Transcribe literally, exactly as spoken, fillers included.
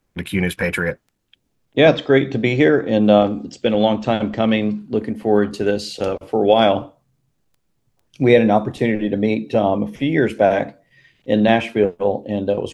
the Q News Patriot. Yeah, it's great to be here, and um, it's been a long time coming. Looking forward to this uh, for a while. We had an opportunity to meet um, a few years back in Nashville, and uh, it was